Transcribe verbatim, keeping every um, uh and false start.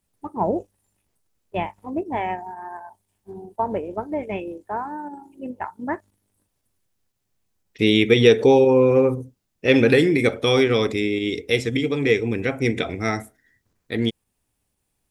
mất ngủ. Dạ, không biết là ừ, con bị vấn đề này có nghiêm trọng không bác? Thì bây giờ cô em đã đến đi gặp tôi rồi thì em sẽ biết vấn đề của mình rất nghiêm trọng ha.